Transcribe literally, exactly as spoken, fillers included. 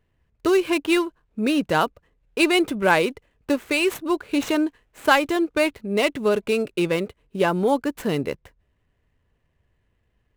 تُہۍ ہیٚکِو mat up, event bright تہٕ فیس بک ہِشن سائٹن پٮ۪ٹھ نیٹ ورکنگ ایونٹ یا موقعہٕ ژھٲنٛڑِتھ۔